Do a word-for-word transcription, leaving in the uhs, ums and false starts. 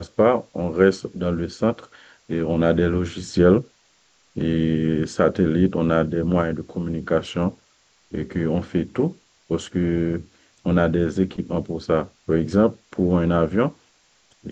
pas, on reste dans le centre et on a des logiciels et satellites, on a des moyens de communication et qu'on fait tout parce que on a des équipements pour ça. Par exemple, pour un avion,